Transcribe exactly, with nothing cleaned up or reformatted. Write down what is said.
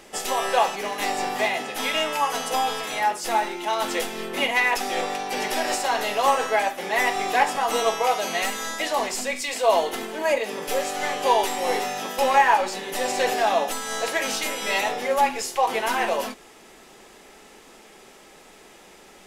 It's fucked up you don't answer fans. If you didn't want to talk to me outside your concert, you didn't have to. But you could have signed an autograph for Matthew. That's my little brother, man. He's only six years old. We waited in the blistering cold for you for four hours and you just said no. That's pretty shitty, man. You're like his fucking idol.